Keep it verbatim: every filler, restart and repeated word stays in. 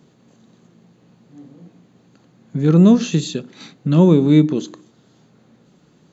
вернувшийся новый выпуск